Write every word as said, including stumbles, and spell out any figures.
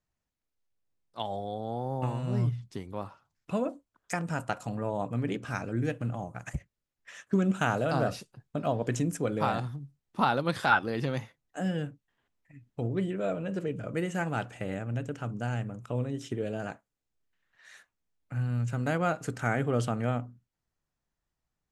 อ๋ออ๋อเฮ้ยเจ๋งว่ะเพราะว่าการผ่าตัดของเราอะมันไม่ได้ผ่าแล้วเลือดมันออกอ่ะคือมันผ่าแล้วมันแบบอ่ามันออกมาเป็นชิ้นส่วนเลยผ่าอ่ะผ่าแล้วมันขาดเลยใช่ไหมเออผมก็คิดว่ามันน่าจะเป็นแบบไม่ได้สร้างบาดแผลมันน่าจะทำได้มั้งเขาน่าจะคิดไว้แล้วล่ะเออทำได้ว่าสุดท้ายโฮโลซอนก็